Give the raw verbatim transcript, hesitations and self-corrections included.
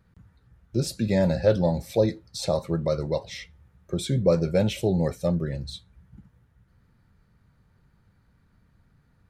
This began a headlong flight southward by the Welsh, pursued by the vengeful Northumbrians.